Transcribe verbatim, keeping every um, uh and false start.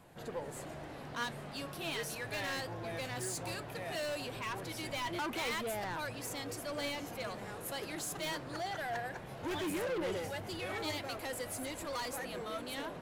vegetables. Um, you can't. You're gonna you're gonna scoop the poo. You have to do that, and okay, that's yeah. the part you send to the landfill. But your spent litter with the urine in it, with the urine in it, because it's neutralized the ammonia.